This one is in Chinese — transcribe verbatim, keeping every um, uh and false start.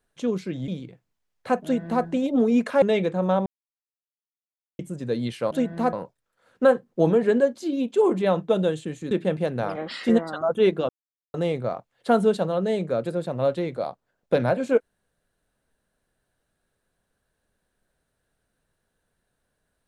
就是一，他最他第一幕一开那个他妈妈自己的一生，最他那我们人的记忆就是这样断断续续、碎片片的。今天想到这个那个，上次又想到了那个，这次又想到了这个，本来就是。